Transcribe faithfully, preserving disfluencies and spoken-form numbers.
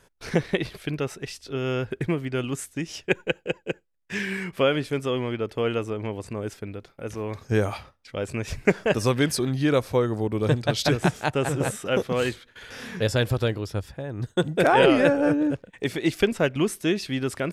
Ich finde das echt äh, immer wieder lustig. Vor allem, ich finde es auch immer wieder toll, dass er immer was Neues findet. Also, ja. Ich weiß nicht. Das erwähnst du in jeder Folge, wo du dahinter stehst. Das, das ist einfach... Ich, er ist einfach dein größter Fan. Geil! Ja. Ich, ich finde es halt lustig, wie das ganze